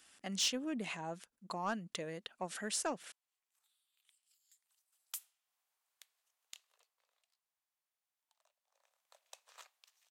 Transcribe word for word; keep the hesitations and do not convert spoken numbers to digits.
and she would have gone to it of herself.